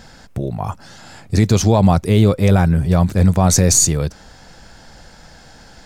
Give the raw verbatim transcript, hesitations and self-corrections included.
puumaa. Ja sitten jos huomaa, että ei ole elänyt ja on tehnyt vaan sessioita,